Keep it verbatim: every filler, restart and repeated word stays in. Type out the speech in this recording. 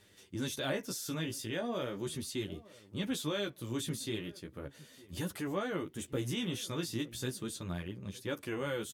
И, значит, а это сценарий сериала восемь серий. Мне присылают восемь серий, типа. Я открываю, то есть, по идее, мне сейчас надо сидеть писать свой сценарий. Значит, я открываю